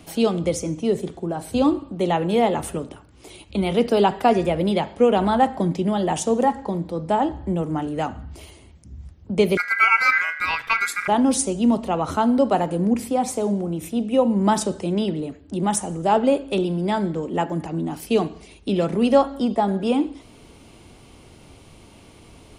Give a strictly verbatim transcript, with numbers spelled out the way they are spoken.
de sentido de circulación de la Avenida de la Flota. En el resto de las calles y avenidas programadas continúan las obras con total normalidad. Desde Ciudadanos seguimos trabajando para que Murcia sea un municipio más sostenible y más saludable, eliminando la contaminación y los ruidos y también